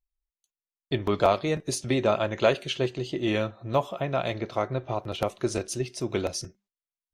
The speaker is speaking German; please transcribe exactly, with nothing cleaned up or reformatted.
In Bulgarien ist weder eine gleichgeschlechtliche Ehe noch eine eingetragene Partnerschaft gesetzlich zugelassen.